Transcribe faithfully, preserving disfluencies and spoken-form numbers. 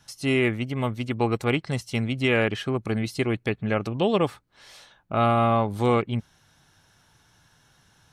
Видимо, в виде благотворительности NVIDIA решила проинвестировать пять миллиардов долларов в